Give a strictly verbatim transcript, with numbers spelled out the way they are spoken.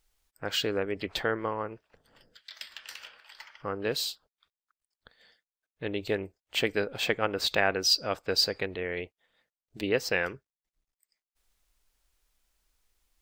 Actually, let me determine on this, and you can check the check on the status of the secondary V S M.